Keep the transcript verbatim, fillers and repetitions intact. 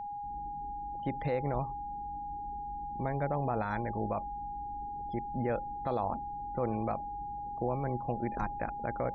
คลิปเทคเนาะมันก็ต้องบาลานซ์นะกูแบบคลิปเยอะตลอดจนแบบกูว่ามันคงอึดอัดอะแล้วก็